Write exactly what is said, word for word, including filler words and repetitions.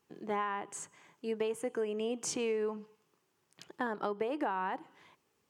that you basically need to um, obey God